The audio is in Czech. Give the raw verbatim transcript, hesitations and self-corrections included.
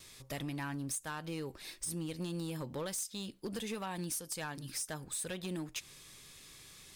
v terminálním stádiu, zmírnění jeho bolestí, udržování sociálních vztahů s rodinou